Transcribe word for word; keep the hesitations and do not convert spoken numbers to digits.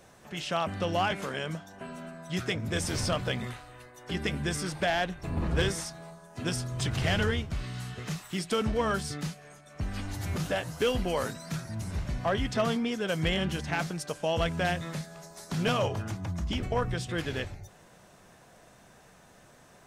shop to lie for him. You think this is something? You think this is bad? This? This chicanery? He's done worse. That billboard. Are you telling me that a man just happens to fall like that? No, he orchestrated it.